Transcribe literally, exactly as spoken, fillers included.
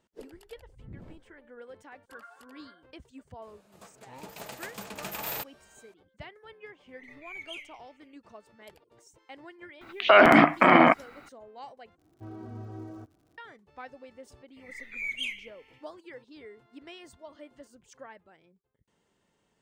You can get a finger painter and gorilla tag for free if you follow these steps. First, run all the way to city. Then when you're here, you want to go to all the new cosmetics. And when you're in here, you that looks a lot like... Done. By the way, this video was a complete joke. While you're here, you may as well hit the subscribe button.